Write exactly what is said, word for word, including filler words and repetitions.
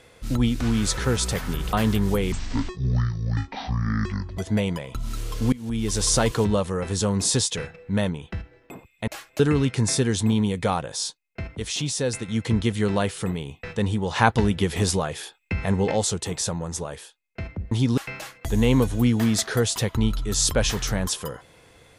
Wee Wee's curse technique, Binding Wave, with Mei Mei. Wee Wee is a psycho lover of his own sister, Memi, and literally considers Mimi a goddess. If she says that you can give your life for me, then he will happily give his life, and will also take someone's life. And he The name of Wee Wee's curse technique is Special Transfer.